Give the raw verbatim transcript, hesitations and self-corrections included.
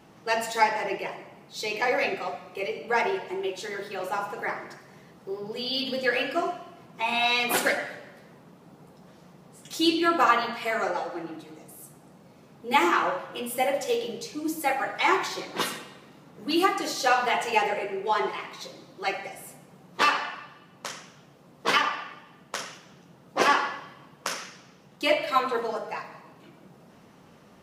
Let's try that again. Shake out your ankle, get it ready, and make sure your heel's off the ground. Lead with your ankle, and scrape. Keep your body parallel when you do this. Now, instead of taking two separate actions, we have to shove that together in one action, like this. Out, out, out. Get comfortable with that.